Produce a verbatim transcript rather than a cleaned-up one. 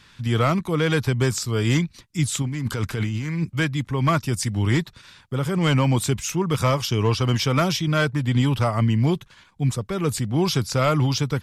איראן כוללת היבט צבאי, עיצומים כלכליים ודיפלומטיה ציבורית, ולכן הוא אינו מוצא פסול בכך שראש הממשלה שינה את מדיניות העמימות ומספר לציבור שצה"ל הוא שתקף